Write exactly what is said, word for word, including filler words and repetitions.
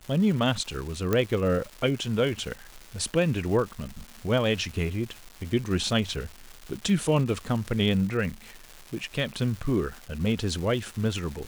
My new master was a regular out-and-outer, a splendid workman, well-educated, a good reciter, but too fond of company and drink, which kept him poor and made his wife miserable.